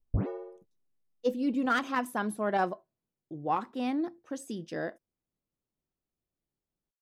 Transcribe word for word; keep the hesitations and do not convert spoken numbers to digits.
If you do not have some sort of walk-in procedure,